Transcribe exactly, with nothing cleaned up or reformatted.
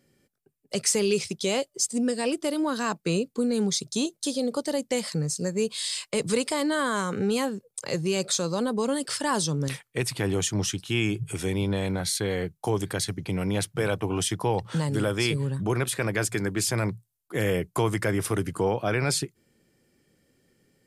εξελίχθηκε στη μεγαλύτερη μου αγάπη, που είναι η μουσική και γενικότερα οι τέχνες. Δηλαδή ε, βρήκα ένα, μια διέξοδο να μπορώ να εκφράζομαι. Έτσι κι αλλιώς η μουσική δεν είναι ένας ε, κώδικας επικοινωνίας πέρα το γλωσσικό. Ναι, ναι, δηλαδή σίγουρα. Μπορεί να ψυχαναγκάζεις και να μπεις σε έναν ε, κώδικα διαφορετικό, αλλά ένας